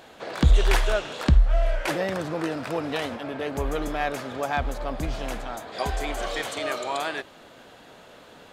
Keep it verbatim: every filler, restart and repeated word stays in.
Let's get this done. The game is going to be an important game. And today, what really matters is what happens come P-Shan time. Both teams are fifteen and one.